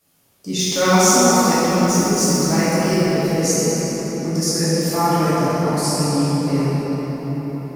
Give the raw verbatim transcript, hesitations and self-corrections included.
Die Straßen auf der Insel sind weitgehend befestigt und es können Fahrräder ausgeliehen werden.